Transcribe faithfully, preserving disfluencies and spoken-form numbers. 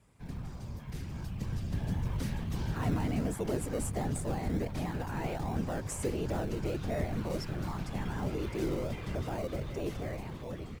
Hi, my name is Elizabeth Stensland, and I own Bark City Doggy Daycare in Bozeman, Montana. We do provide daycare and boarding.